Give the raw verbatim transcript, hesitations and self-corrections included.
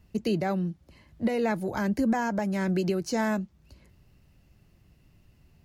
tỷ đồng. Đây là vụ án thứ ba bà Nhàn bị điều tra.